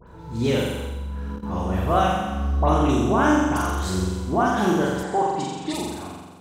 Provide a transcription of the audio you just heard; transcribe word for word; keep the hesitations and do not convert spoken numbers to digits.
year. However, only one thousand one hundred forty-two